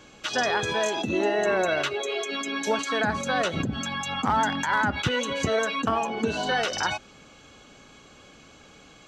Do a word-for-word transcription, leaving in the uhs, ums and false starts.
Say, I say, yeah. What should I say? R I P to the homie Shay. I